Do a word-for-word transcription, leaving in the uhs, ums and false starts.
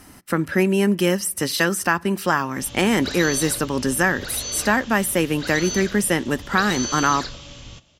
From premium gifts to show-stopping flowers and irresistible desserts, start by saving thirty-three percent with Prime on all